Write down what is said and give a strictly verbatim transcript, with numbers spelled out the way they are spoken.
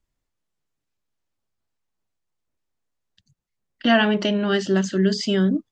Claramente no es la solución,